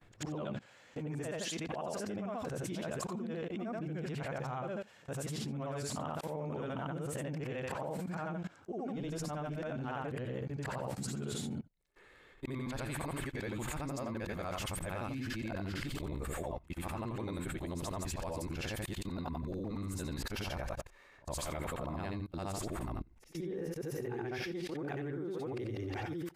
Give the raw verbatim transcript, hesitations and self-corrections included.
In Gesetz steht außerdem noch, dass ich als Kunde immer die Möglichkeit habe, dass ich ein neues Smartphone oder ein anderes Endgerät kaufen kann, ohne jedes Mal wieder ein Ladegerät mitkaufen zu müssen. Im Tarifkonflikt der Lufthansa mit der Gewerkschaft Verdi steht eine Schlichtung bevor. Die Verhandlungen für rund zwanzigtausend Beschäftigten am Boden sind gescheitert. Aus Frankfurt am Main, Lars Hofmann. Ziel ist es, in einer Schlichtung eine Lösung in den Tarif